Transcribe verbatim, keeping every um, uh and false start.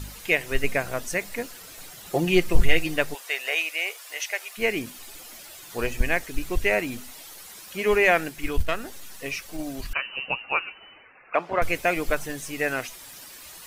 Kerbedekaratzek ongi etorria egindakote leire neskatipiari. Horesmenak bikoteari. Kirorean pilotan esku kanporaketak jokatzen ziren